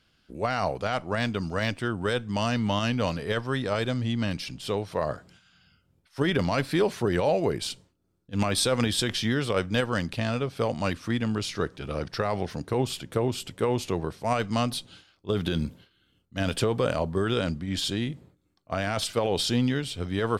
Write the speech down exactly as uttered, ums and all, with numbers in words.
Wow, that random ranter read my mind on every item he mentioned so far. Freedom, I feel free always. In my seventy-six years, I've never in Canada felt my freedom restricted. I've traveled from coast to coast to coast over five months, lived in Manitoba, Alberta, and B C. I asked fellow seniors, have you ever